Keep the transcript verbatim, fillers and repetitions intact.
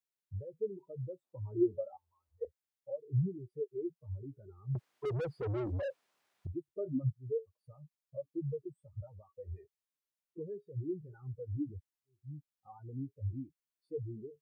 बैतुल मुक़द्दस पहाड़ियों पर आबाद है और इन्हीं में से एक पहाड़ी का नाम कुब्बत सलीम है, जिस पर मस्जिद अक्सा और कुब्बतुस सहरा वाक़ है। कोहे सलीम के नाम पर ही की आलमी तहरीक से हुए